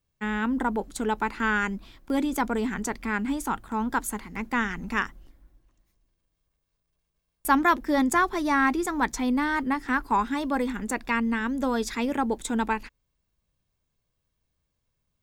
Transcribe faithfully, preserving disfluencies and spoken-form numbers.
น้ำระบบชลประทานเพื่อที่จะบริหารจัดการให้สอดคล้องกับสถานการณ์ค่ะสำหรับเขื่อนเจ้าพระยาที่จังหวัดชัยนาทนะคะขอให้บริหารจัดการน้ำโดยใช้ระบบชลประทาน